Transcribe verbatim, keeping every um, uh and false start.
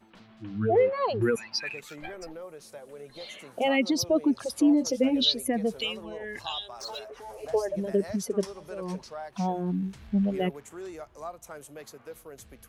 Really, Very nice. Really excited. Okay, so you're going to notice that when it gets to and I just spoke with Christina today. She said that they were uh, going to record another piece of the puzzle um, in the next. Which really a lot of times makes a difference between